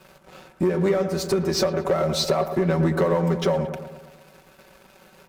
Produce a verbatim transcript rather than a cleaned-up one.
Yeah, we understood this underground stuff, you know, we got on with John